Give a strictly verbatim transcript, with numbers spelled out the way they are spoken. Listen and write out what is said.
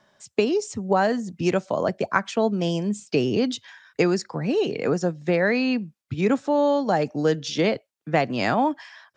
Space was beautiful. Like the actual main stage, it was great. It was a very beautiful, like legit venue.